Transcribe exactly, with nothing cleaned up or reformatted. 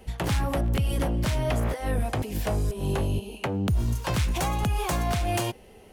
That would be the best therapy for me.